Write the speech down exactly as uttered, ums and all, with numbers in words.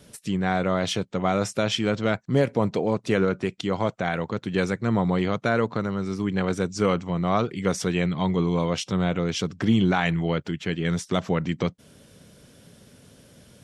Palesztinára esett a választás, illetve miért pont ott jelölték ki a határokat? Ugye ezek nem a mai határok, hanem ez az úgynevezett zöld vonal. Igaz, hogy én angolul olvastam erről, és ott green line volt, úgyhogy én ezt lefordítottam